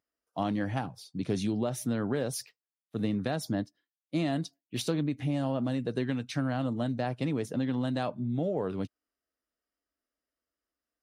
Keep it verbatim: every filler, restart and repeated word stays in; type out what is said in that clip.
on your house because you lessen their risk for the investment, and you're still going to be paying all that money that they're going to turn around and lend back anyways, and they're going to lend out more than what